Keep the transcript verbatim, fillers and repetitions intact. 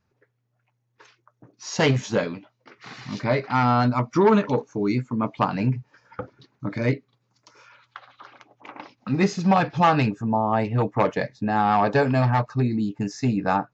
safe zone. Okay, and I've drawn it up for you from my planning. Okay, and this is my planning for my hill project. Now I don't know how clearly you can see that,